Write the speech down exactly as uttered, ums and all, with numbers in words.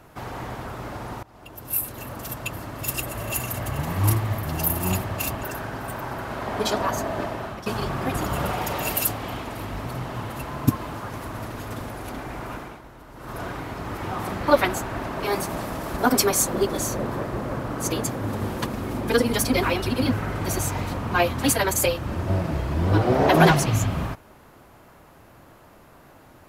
Windshield glass. Acuity currency. Hello friends, and welcome to my sleepless state. For those of you who just tuned in, I am Cutie Beauty, and this is my place that I must say, well, I've run out of space.